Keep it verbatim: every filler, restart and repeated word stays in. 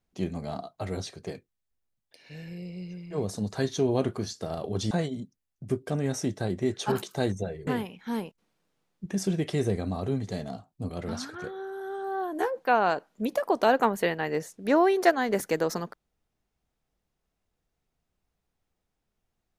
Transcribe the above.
っていうのがあるらしくて。要はへえ。その体調を悪くしたおじタイ、物価の安いタイで長あ、期滞在を、はいはい。で、それで経済が回るみたいなのがあるらしくて。ああ、なんか見たことあるかもしれないです。病院じゃないですけど、その